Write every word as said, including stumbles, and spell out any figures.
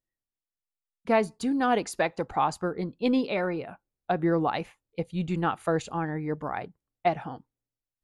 Guys, do not expect to prosper in any area of your life if you do not first honor your bride at home.